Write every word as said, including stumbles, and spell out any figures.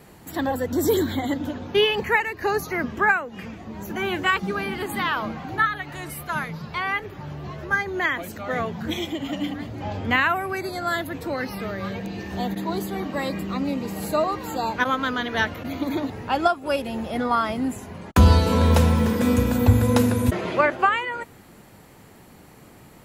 ten dollars at Disneyland. The Incredicoaster broke, so they evacuated us out. Not a good start. And my mask broke. Now we're waiting in line for Toy Story. And if Toy Story breaks, I'm gonna be so upset. I want my money back. I love waiting in lines. We're finally